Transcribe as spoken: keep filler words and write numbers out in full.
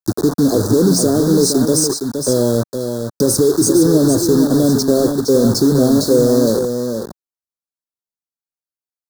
gucken, auch wenn ich sagen muss, und das, äh, das ist irgendwann mal für einen anderen Talk äh, ein Thema, äh,